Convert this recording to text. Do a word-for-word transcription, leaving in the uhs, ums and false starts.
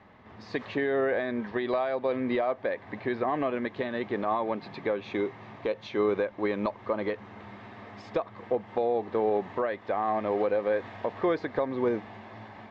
secure and reliable in the outback, because I'm not a mechanic and I wanted to go sure, get sure that we're not going to get stuck or bogged or break down or whatever. Of course it comes with